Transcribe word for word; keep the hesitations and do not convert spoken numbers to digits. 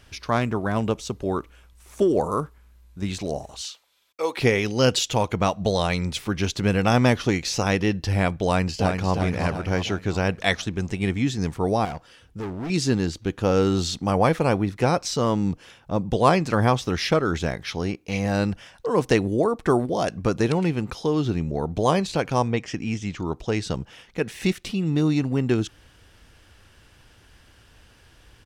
is trying to round up support for these laws. Okay, let's talk about Blinds for just a minute. I'm actually excited to have Blinds dot com be an advertiser because I had actually been thinking of using them for a while. The reason is because my wife and I, we've got some uh, blinds in our house that are shutters, actually, and I don't know if they warped or what, but they don't even close anymore. Blinds dot com makes it easy to replace them. Got fifteen million windows